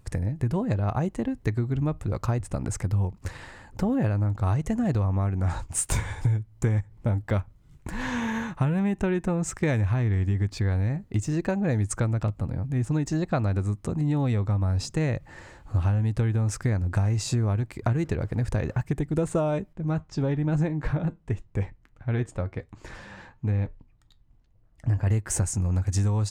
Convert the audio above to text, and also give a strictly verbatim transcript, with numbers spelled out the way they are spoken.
くてね。でどうやら空いてるって Google マップでは書いてたんですけど、どうやらなんか空いてないドアもあるなっつってね。でなんか晴海トリトンスクエアに入る入り口がねいちじかんぐらい見つかんなかったのよ。でそのいちじかんの間ずっと匂いを我慢して晴海トリトンスクエアの外周を歩き歩いてるわけね。ふたりで開けてくださいってマッチはいりませんかって言って歩いてたわけで、なんかレクサスのなんか自動